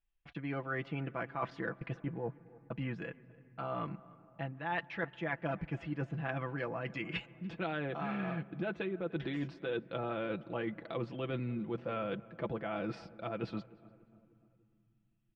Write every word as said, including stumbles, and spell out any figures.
have to be over eighteen to buy cough syrup because people abuse it. Um, and that tripped Jack up because he doesn't have a real I D. Did I uh, did I tell you about the dudes that uh like I was living with uh, a couple of guys. Uh, this was